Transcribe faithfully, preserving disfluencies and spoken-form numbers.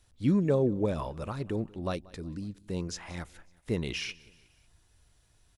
You know well that I don't like to leave things half-finished.